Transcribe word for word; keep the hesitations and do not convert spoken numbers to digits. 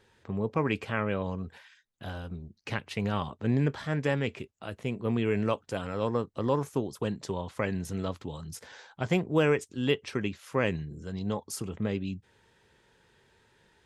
And we'll probably carry on um, catching up. And in the pandemic, I think when we were in lockdown, a lot of a lot of thoughts went to our friends and loved ones. I think where it's literally friends and you're not sort of maybe